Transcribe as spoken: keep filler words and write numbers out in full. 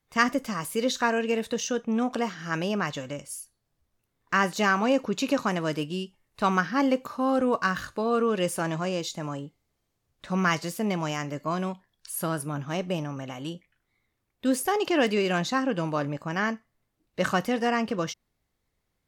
تحت تأثیرش قرار گرفت و شد نقل همه مجالس. از جمعای کوچیک خانوادگی تا محل کار و اخبار و رسانه‌های اجتماعی تا مجلس نمایندگان و سازمان‌های بین‌المللی. دوستانی که رادیو ایران شهر رو دنبال می‌کنن به خاطر دارن که با